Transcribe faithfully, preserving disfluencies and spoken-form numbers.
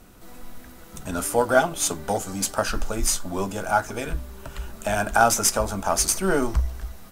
in the foreground, so both of these pressure plates will get activated. And as the skeleton passes through,